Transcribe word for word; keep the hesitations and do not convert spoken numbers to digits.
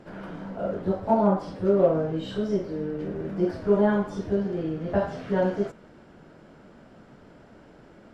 euh, de reprendre un petit peu euh, les choses et de, d'explorer un petit peu les, les particularités.